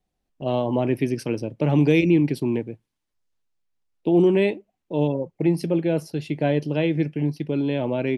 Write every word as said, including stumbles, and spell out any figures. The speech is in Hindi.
अ, हमारे फिजिक्स वाले सर, पर हम गए नहीं उनके सुनने पे। तो उन्होंने प्रिंसिपल के पास शिकायत लगाई, फिर प्रिंसिपल ने हमारे